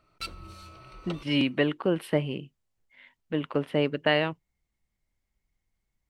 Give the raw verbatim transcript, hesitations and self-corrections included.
जी बिल्कुल सही। बिल्कुल सही बताया।